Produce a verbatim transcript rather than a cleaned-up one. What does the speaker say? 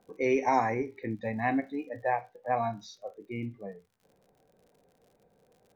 The A I can dynamically adapt the balance of the gameplay.